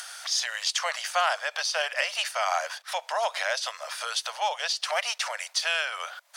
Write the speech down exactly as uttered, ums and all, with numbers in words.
Series twenty-five, Episode eighty-five, for broadcast on the first of August twenty twenty-two.